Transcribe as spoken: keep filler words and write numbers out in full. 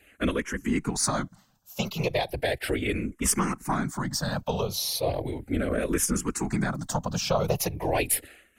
an electric vehicle. So thinking about the battery in your smartphone, for example, as uh, we, you know, our listeners were talking about at the top of the show, that's a great